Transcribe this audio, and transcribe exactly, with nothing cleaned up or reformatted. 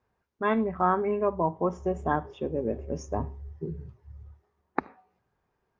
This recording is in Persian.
من میخواهم این را با پست ثبت شده بفرستم.